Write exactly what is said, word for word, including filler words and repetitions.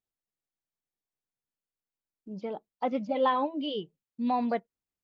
जला अच्छा जलाऊँगी मोमबत्ती